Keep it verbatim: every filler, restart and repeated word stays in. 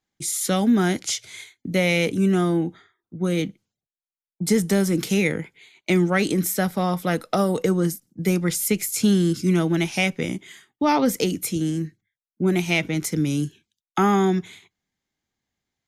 so much that, you know, would just doesn't care and writing stuff off like, oh, it was, they were sixteen, you know, when it happened. Well, I was eighteen when it happened to me. Um,